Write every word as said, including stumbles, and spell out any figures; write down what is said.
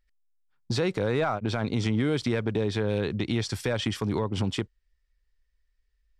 Zeker, ja. Er zijn ingenieurs die hebben deze, de eerste versies van die Orcus on Chip